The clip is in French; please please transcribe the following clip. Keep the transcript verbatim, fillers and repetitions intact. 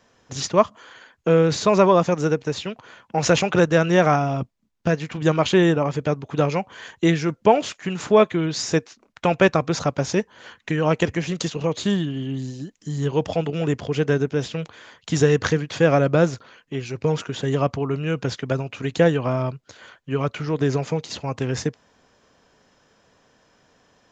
d'histoires, heu, sans avoir à faire des adaptations, en sachant que la dernière a pas du tout bien marché et leur a fait perdre beaucoup d'argent et je pense qu'une fois que cette tempête un peu sera passée, qu'il y aura quelques films qui sont sortis, ils ils reprendront les projets d'adaptation qu'ils avaient prévu de faire à la base et je pense que ça ira pour le mieux parce que, bah, dans tous les cas, il y aura il y aura toujours des enfants qui seront intéressés